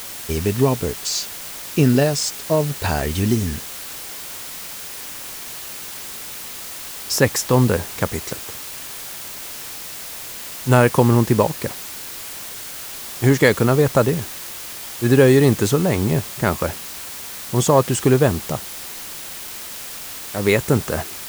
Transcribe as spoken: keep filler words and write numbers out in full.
David Roberts. Inläst av Per Julin. Sextonde kapitlet. När kommer hon tillbaka? Hur ska jag kunna veta det? Det dröjer inte så länge, kanske. Hon sa att du skulle vänta. Jag vet inte.